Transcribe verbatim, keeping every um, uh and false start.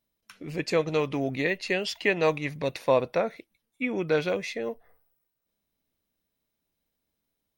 "Wyciągnął długie, ciężkie nogi w botfortach i uderzał się